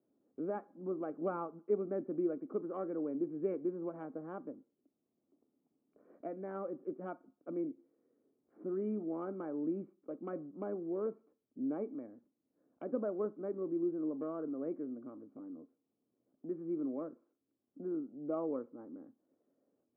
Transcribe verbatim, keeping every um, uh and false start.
that was like, wow, it was meant to be. Like, the Clippers are going to win. This is it. This is what has to happen. And now it's it's happened. I mean, three one, my least, like my my worst nightmare. I thought my worst nightmare would be losing to LeBron and the Lakers in the conference finals. This is even worse. This is the worst nightmare.